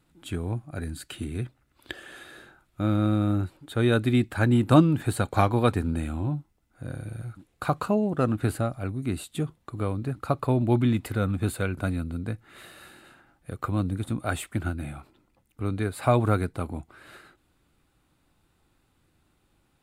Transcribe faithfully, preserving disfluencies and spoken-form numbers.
아렌스키. 어, 저희 아들이 다니던 회사 과거가 됐네요. 에, 카카오라는 회사 알고 계시죠? 그 가운데 카카오 모빌리티라는 회사를 다녔는데 에, 그만둔 게 좀 아쉽긴 하네요. 그런데 사업을 하겠다고